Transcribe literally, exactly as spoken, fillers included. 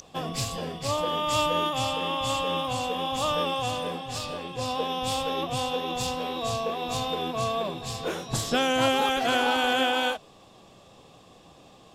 Say